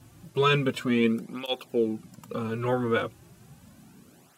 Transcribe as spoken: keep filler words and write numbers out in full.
blend between multiple uh, NORMA map